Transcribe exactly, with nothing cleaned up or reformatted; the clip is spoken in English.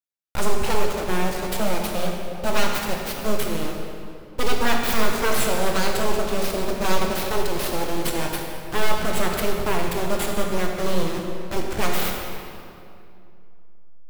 As I cannot abide security without strict scrutiny, did it not sound possible without introducing the blood of a sentence soldier, our projecting point in which it did not mean, and press